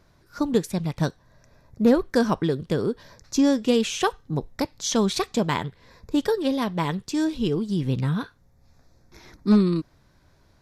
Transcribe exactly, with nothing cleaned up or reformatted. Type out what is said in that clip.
không được xem là thật. Nếu cơ học lượng tử chưa gây sốc một cách sâu sắc cho bạn, thì có nghĩa là bạn chưa hiểu gì về nó. Ừ.